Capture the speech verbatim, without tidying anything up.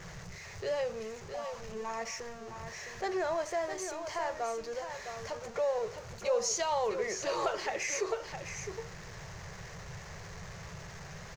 对他有名很拉伸拉伸。但可能我现在的心态吧，我觉得它不够有效率，对我来说来说。